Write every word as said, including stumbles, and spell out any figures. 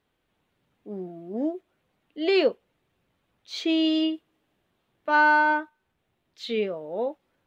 五、六、七、八、九、